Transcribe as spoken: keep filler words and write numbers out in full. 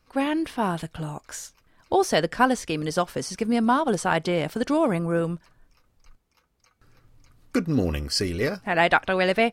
Grandfather clocks. Also, the colour scheme in his office has given me a marvellous idea for the drawing room. Good morning, Celia. Hello, Doctor Willoughby.